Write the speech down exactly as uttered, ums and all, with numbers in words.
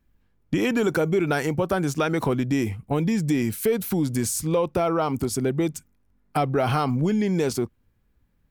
The Eid al-Kabir na important Islamic holiday. On this day, faithfuls dey slaughter ram to celebrate Abraham willingness to